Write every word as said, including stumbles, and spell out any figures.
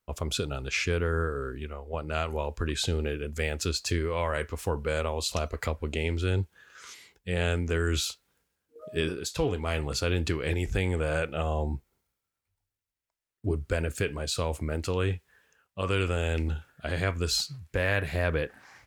if I'm sitting on the shitter or, you know, whatnot, well, pretty soon it advances to, all right, before bed, I'll slap a couple games in. And there's, it's totally mindless. I didn't do anything that um, would benefit myself mentally other than I have this bad habit